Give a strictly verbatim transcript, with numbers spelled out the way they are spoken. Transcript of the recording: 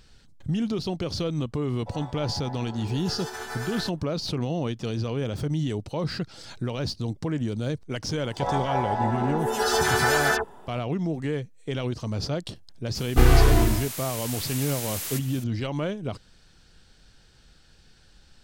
mille deux cents personnes peuvent prendre place dans l'édifice. deux cents places seulement ont été réservées à la famille et aux proches. Le reste donc pour les Lyonnais. L'accès à la cathédrale du Vieux-Lyon se fera par la rue Mourguet et la rue Tramassac. La cérémonie sera dirigée par Monseigneur Olivier de Germay.